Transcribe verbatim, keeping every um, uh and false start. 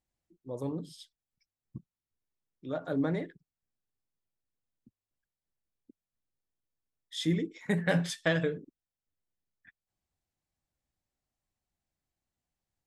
ما اظنش. لا، المانيا. شيلي. مش عارف.